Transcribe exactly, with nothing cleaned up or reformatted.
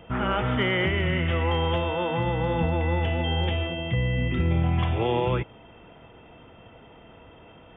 가세요.